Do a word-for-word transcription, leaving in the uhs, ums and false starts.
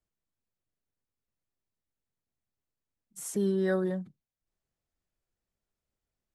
Sí, obvio.